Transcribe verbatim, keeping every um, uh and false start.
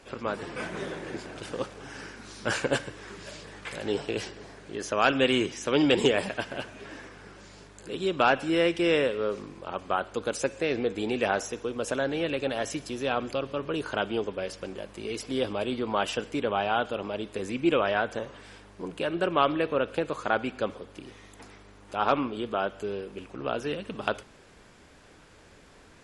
फरमा दे। तो यानी ये सवाल मेरी समझ में नहीं आया। देखिए बात यह है कि आप बात तो कर सकते हैं, इसमें दीनी लिहाज से कोई मसला नहीं है, लेकिन ऐसी चीजें आमतौर पर बड़ी खराबियों का बायस बन जाती है। इसलिए हमारी जो माशरती रवायात और हमारी तहजीबी रवायात हैं उनके अंदर मामले को रखें तो खराबी कम होती है। ताहम ये बात बिल्कुल वाज़ेह है कि बात